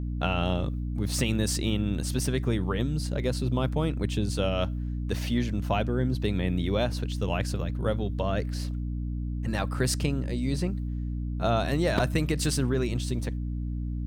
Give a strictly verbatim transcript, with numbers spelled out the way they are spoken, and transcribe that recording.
Uh, we've seen this in specifically rims, I guess was my point, which is uh, the Fusion fiber rims being made in the U S, which the likes of like Revel Bikes and now Chris King are using. Uh, and yeah, I think it's just a really interesting technology.